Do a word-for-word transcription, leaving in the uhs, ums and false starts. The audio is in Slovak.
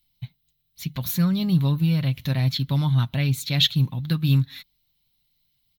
Si posilnený vo viere, ktorá ti pomohla prejsť ťažkým obdobím,